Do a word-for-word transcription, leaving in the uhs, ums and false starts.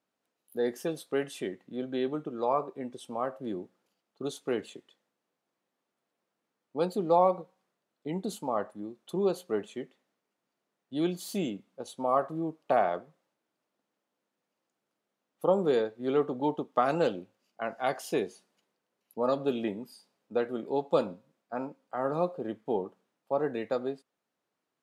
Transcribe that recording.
the Excel spreadsheet, you will be able to log into SmartView through spreadsheet. Once you log into SmartView through a spreadsheet, you will see a SmartView tab from where you will have to go to panel and access one of the links that will open an ad hoc report for a database.